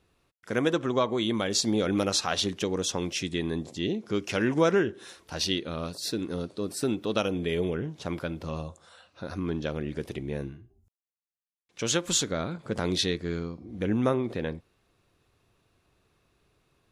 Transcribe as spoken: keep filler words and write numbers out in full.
그럼에도 불구하고 이 말씀이 얼마나 사실적으로 성취되었는지 그 결과를 다시 어, 쓴, 어, 또, 쓴 또 다른 내용을 잠깐 더 한 문장을 읽어드리면 조세푸스가 그 당시에 그 멸망되는